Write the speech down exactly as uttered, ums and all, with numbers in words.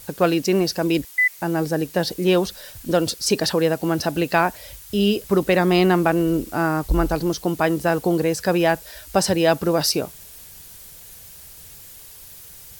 s'actualitzin i es canviïn. En els delictes lleus doncs sí que s'hauria de començar a aplicar i properament em van eh, comentar els meus companys del Congrés que aviat passaria a aprovació.